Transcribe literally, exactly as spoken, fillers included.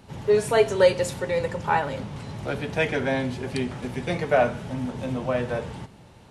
there's a slight delay just for doing the compiling. Well, if you take advantage, if you if you think about it in the, in the way that